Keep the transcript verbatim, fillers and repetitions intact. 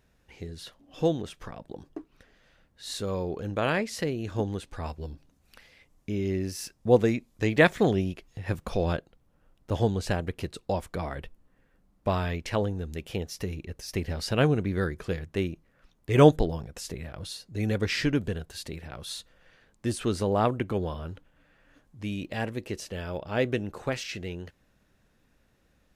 his homeless problem. So, and but I say homeless problem is, well, they, they definitely have caught the homeless advocates off guard by telling them they can't stay at the State House. And I want to be very clear. They they don't belong at the State House. They never should have been at the State House. This was allowed to go on. The advocates now, I've been questioning